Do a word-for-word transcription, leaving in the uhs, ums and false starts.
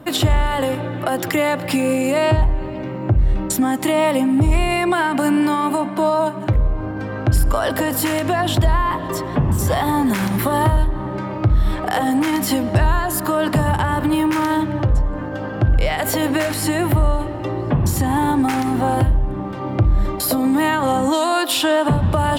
Кричали под крепкие, смотрели мимо бы, но в упор. Сколько тебя ждать заново, а не тебя сколько обнимать. Я тебе всего самого сумела лучшего пожелать.